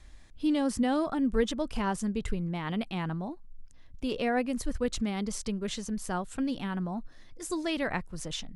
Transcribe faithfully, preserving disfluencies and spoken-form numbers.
He knows no unbridgeable chasm between man and animal. The arrogance with which man distinguishes himself from the animal is the later acquisition.